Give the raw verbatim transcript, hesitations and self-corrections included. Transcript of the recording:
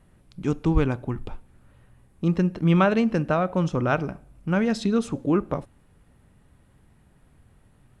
Yo tuve la culpa. Intent- mi madre intentaba consolarla. No había sido su culpa.